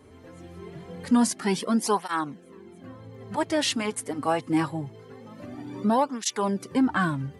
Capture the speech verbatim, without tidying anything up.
Knusprig und so warm. Butter schmilzt in goldener Ruh. Morgenstund im Arm.